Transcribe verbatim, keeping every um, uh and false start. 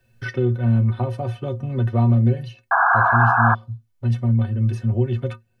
Stück ähm, Haferflocken mit warmer Milch. Da kann ich dann auch manchmal mal hier ein bisschen Honig mit